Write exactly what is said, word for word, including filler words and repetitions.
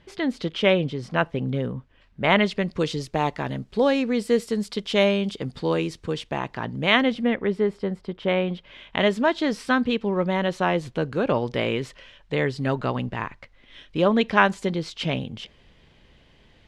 Resistance to change is nothing new. Management pushes back on employee resistance to change. Employees push back on management resistance to change. And as much as some people romanticize the good old days, there's no going back. The only constant is change.